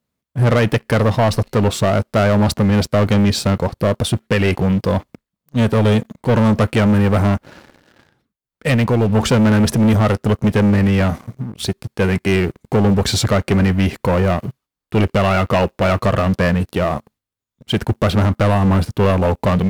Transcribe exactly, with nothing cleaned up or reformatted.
herra itse kertoi haastattelussa, että ei omasta mielestä oikein missään kohtaa päässyt pelikuntoon. Että oli koronan takia meni vähän ennen Kolumbukseen menemistä meni harjoittelut miten meni ja sitten tietenkin Kolumbuksessa kaikki meni vihkoon ja tuli pelaajakauppaa ja karanteenit ja sitten kun pääsi vähän pelaamaan, niin sitten tulee loukkaantumisia